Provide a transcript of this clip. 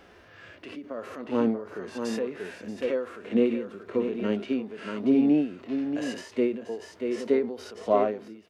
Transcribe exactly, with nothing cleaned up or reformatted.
To keep our frontline workers safe and care for Canadians with COVID nineteen, we need a sustainable, stable supply of these